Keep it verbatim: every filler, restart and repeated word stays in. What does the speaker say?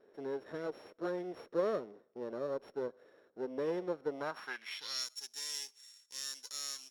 and it has Spring Sprung. You know, that's the, the name of the message uh, today. And um,